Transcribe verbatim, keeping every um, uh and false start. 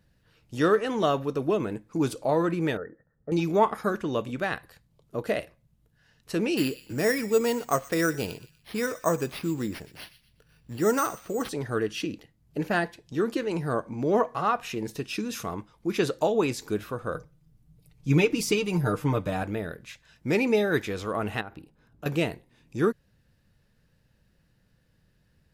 You're in love with a woman who is already married, and you want her to love you back. Okay. To me, married women are fair game. Here are the two reasons. You're not forcing her to cheat. In fact, you're giving her more options to choose from, which is always good for her. You may be saving her from a bad marriage. Many marriages are unhappy. Again, you're